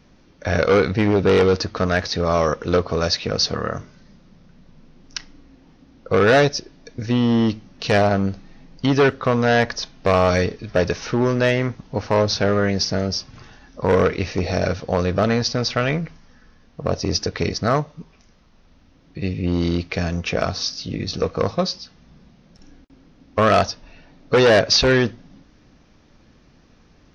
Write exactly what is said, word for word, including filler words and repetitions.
uh, we will be able to connect to our local S Q L server. Alright, we can either connect by by the full name of our server instance, or if we have only one instance running, what is the case now, we can just use localhost. Alright. Oh yeah, sorry